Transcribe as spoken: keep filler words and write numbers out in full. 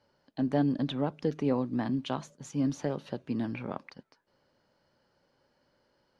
and then interrupted the old man just as he himself had been interrupted.